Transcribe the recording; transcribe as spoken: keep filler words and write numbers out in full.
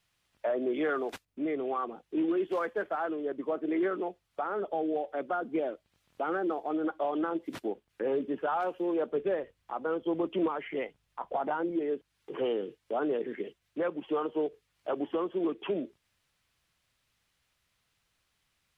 and the year no name wama we so I say I know because the year no ban or a bad girl ban no on on nantipo and it is also your pese aben so botu ma hwe akwada years eh one year hwe na ebusuan so ebusuan so we two